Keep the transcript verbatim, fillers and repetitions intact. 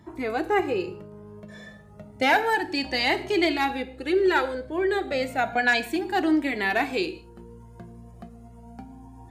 ठेवत आहे. त्यावरती तयार केलेला व्हिपक्रीम लावून पूर्ण बेस आपण आयसिंग करून घेणार आहे.